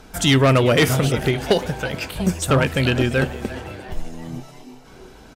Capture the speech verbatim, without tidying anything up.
After you run away from the people, I think it's the right thing to do there.